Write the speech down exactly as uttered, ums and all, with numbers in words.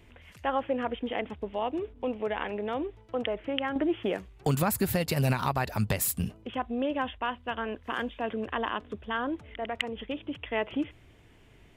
Daraufhin habe ich mich einfach beworben und wurde angenommen und seit vier Jahren bin ich hier. Und was gefällt dir an deiner Arbeit am besten? Ich habe mega Spaß daran, Veranstaltungen aller Art zu planen. Dabei kann ich richtig kreativ